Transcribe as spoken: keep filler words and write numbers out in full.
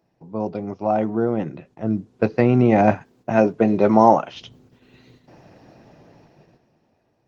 buildings lie ruined, and Bethania has been demolished.